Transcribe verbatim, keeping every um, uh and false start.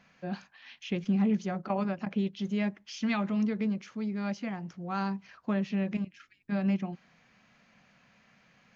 水平还是比较高的，它可以直接十秒钟就给你出一个渲染图啊，或者是给你出一个那种